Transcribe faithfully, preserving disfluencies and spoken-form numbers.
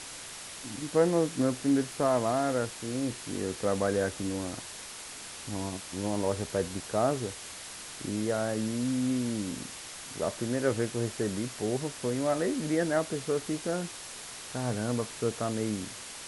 Foi meu, meu primeiro salário, assim, que eu trabalhei aqui numa, numa, numa loja perto de casa. E aí, a primeira vez que eu recebi, porra, foi uma alegria, né? A pessoa fica, caramba, a pessoa tá meio